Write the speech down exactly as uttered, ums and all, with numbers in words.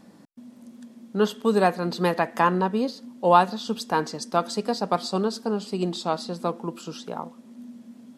No es podrà transmetre cànnabis o altres substàncies tòxiques a persones que no siguin sòcies del club social.